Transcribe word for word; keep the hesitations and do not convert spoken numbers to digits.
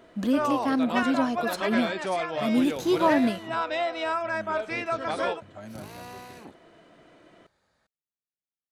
ब्रेकले काम गरिरहेको छैन। हामीले के गर्ने?